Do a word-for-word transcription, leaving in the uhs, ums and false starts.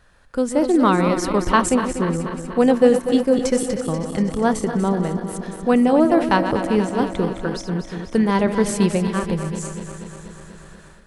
Cosette and Marius were passing through one of those egotistical and blessed moments when no other faculty is left to a person than that of receiving happiness.